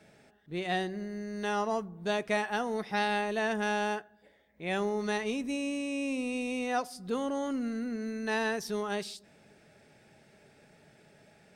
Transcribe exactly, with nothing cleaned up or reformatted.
بأن ربك أوحى لها يومئذ يصدر الناس أشتاتا